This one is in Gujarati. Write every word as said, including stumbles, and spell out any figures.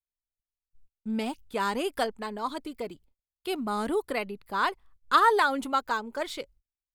મેં ક્યારેય કલ્પના નહોતી કરી કે મારું ક્રેડિટ કાર્ડ આ લાઉન્જમાં કામ કરશે.